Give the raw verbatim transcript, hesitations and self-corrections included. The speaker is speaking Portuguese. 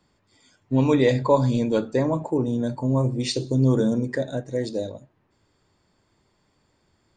Uma mulher correndo até uma colina com uma vista panorâmica atrás dela.